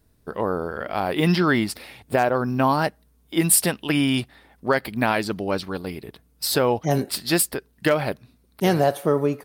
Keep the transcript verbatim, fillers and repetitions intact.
or uh, injuries that are not instantly recognizable as related. So and, just go ahead. And that's where we